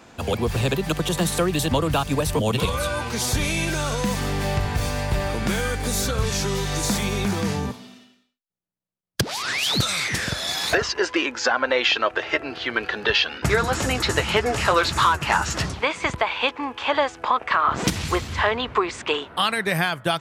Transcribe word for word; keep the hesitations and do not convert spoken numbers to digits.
Void where prohibited. No purchase necessary. Visit moto dot U S for more details. Moto Casino, America's Social Casino. This is the examination of the hidden human condition. You're listening to the Hidden Killers Podcast. This is the Hidden Killers Podcast with Tony Bruschi. Honored to have Doctor